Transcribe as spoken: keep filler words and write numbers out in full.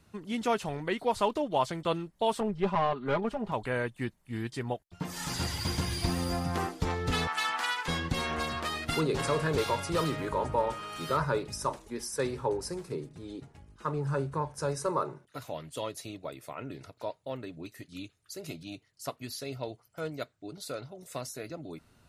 現在從美國首都華盛頓播送以下兩個鐘頭嘅粵語節目。歡迎收聽美國之音粵語廣播。而家係十月四號星期二，下面係國際新聞。北韓再次違反聯合國安理會決議，星期二十月四號向日本上空發射一枚